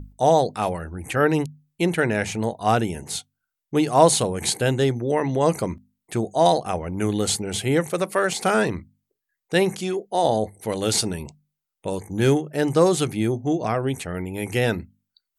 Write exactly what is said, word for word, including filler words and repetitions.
all our returning international audience. We also extend a warm welcome to all our new listeners here for the first time. Thank you all for listening, both new and those of you who are returning again.